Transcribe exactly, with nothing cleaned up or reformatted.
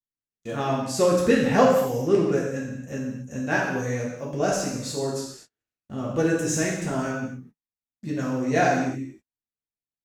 Yeah. Um, so it's been helpful a little bit in in in that way, a a blessing of sorts, uh, but at the same time, you know, yeah, you